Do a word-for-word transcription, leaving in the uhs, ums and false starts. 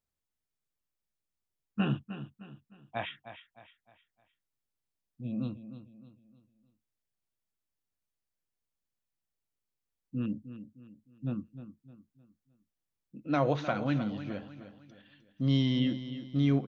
嗯嗯嗯嗯，哎哎哎哎哎，嗯嗯嗯嗯嗯嗯嗯嗯嗯嗯嗯。那我反问你一句，你你